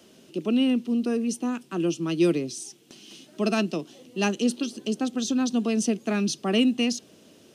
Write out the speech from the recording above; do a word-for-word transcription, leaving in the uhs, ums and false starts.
que ponen en el punto de vista a los mayores. Por tanto, la, estos, estas personas no pueden ser transparentes